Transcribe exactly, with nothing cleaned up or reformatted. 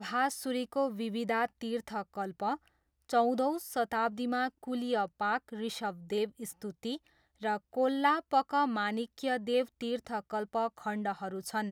भासुरीको विविधा तीर्थकल्प, चौधौँ शताब्दीमा कुल्यपाक ऋषभदेव स्तुति र कोल्लापक माणिक्यदेव तीर्थकल्प खण्डहरू छन्।